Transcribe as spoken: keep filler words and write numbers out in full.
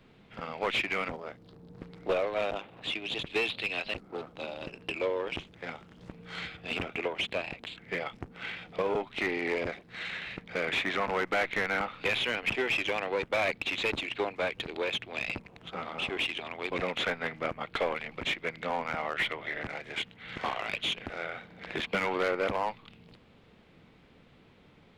Uh, what's she doing over there? Well, uh, she was just visiting, I think, with uh, Dolores. Yeah. Uh, you know, Dolores Stacks. Yeah. Okay. Uh, uh, she's on her way back here now? Yes, sir. I'm sure she's on her way back. She said she was going back to the West Wing. So uh, I'm sure she's on her way well, back. Well, don't say anything about my calling you, but she's been gone an hour or so here, and I just... All right, sir. Uh, it's been over there that long?